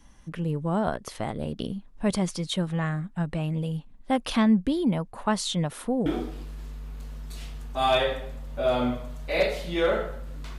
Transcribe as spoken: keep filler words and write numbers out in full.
"Ugly words, fair lady," protested Chauvelin urbanely. "There can be no question of fool." I um, add here